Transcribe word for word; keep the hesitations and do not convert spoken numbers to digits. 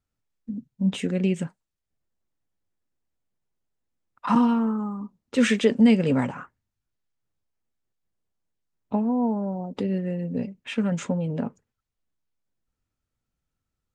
你举个例子啊，就是这那个里边儿的啊哦，对对对对对，是很出名的。